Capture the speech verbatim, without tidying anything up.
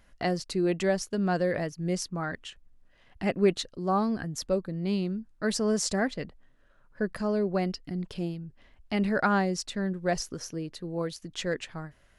as to address the mother as Miss March, at which long unspoken name Ursula started. Her colour went and came, and her eyes turned restlessly towards the church hearth.